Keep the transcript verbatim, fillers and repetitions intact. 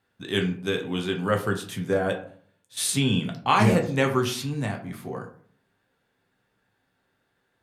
in, that was in reference to that scene. I yes. had never seen that before.